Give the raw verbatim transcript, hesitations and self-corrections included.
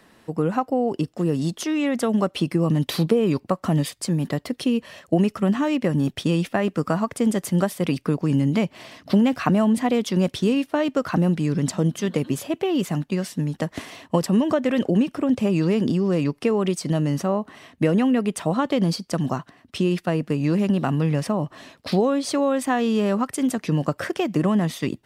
하고 있고요. 이 주일 전과 비교하면 두 배에 육박하는 수치입니다. 특히 오미크론 하위 변이 비에이 파이브가 확진자 증가세를 이끌고 있는데 국내 감염 사례 중에 비에이 파이브 감염 비율은 전주 대비 세 배 이상 뛰었습니다. 어, 전문가들은 오미크론 대유행 이후에 육 개월이 지나면서 면역력이 저하되는 시점과 비에이 파이브의 유행이 맞물려서 구월, 시월 사이에 확진자 규모가 크게 늘어날 수 있다.